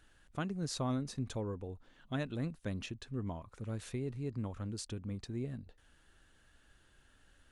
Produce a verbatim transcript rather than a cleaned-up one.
Finding the silence intolerable, I at length ventured to remark that I feared he had not understood me to the end.